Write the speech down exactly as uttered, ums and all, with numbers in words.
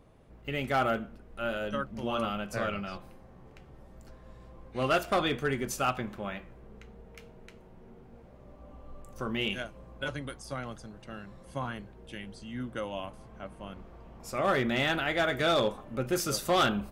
It ain't got a, a one on it, so there I don't know. Well, that's probably a pretty good stopping point. For me. Yeah, nothing but silence in return. Fine, James, you go off. Have fun. Sorry, man, I gotta go. But this is fun.